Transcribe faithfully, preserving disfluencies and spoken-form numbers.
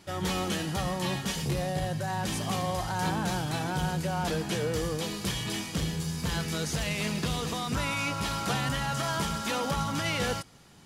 I'm running home, yeah, that's all I gotta do. And the same goes for me, whenever you want me